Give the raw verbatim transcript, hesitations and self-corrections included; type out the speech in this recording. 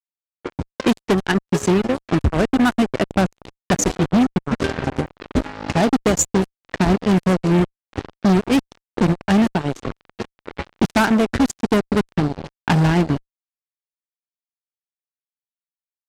Ich bin Antje Seele und heute mache ich etwas, das ich noch nie gemacht habe. Keine Gäste, kein Interview, nur ich und eine Reise. Ich war an der Küste der Bretagne, alleine.